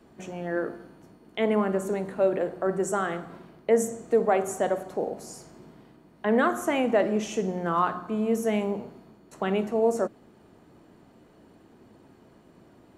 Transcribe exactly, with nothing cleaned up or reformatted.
engineer, anyone that's doing code or design, is the right set of tools. I'm not saying that you should not be using twenty tools or